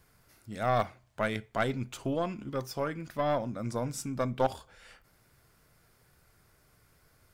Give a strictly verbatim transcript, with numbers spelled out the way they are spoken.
ja, bei beiden Toren überzeugend war und ansonsten dann doch